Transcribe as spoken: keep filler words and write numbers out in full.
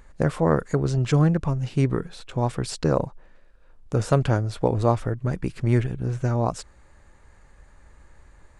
Therefore, it was enjoined upon the Hebrews to offer still, though sometimes what was offered might be commuted as thou oughtst.